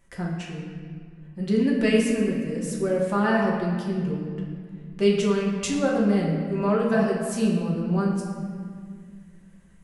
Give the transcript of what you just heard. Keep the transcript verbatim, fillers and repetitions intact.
country, and in the basement of this, where a fire had been kindled, they joined two other men whom Oliver had seen more than once